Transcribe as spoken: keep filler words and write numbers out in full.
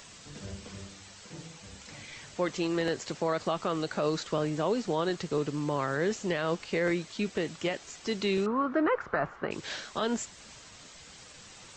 fourteen minutes to four o'clock on the coast. Well, he's always wanted to go to Mars. Now Carrie Cupid gets to do the next best thing. On